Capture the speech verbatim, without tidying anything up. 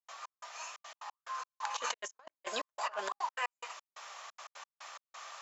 Четыре свадьбы, одни похороны.